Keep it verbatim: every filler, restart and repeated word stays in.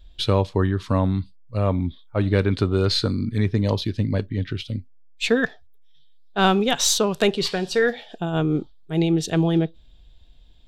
yourself, where you're from, um, how you got into this, and anything else you think might be interesting. Sure. Um, yes. So thank you, Spencer. Um, my name is Emily Mc